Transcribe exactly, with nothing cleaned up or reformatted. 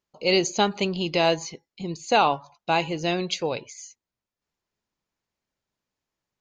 It is something he does himself by his own choice.